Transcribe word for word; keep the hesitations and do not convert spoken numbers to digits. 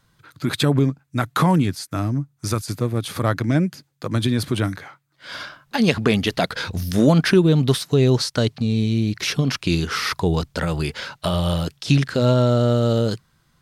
który chciałbym na koniec nam zacytować fragment. To będzie niespodzianka. A niech będzie tak. Włączyłem do swojej ostatniej książki Szkoła trawy kilka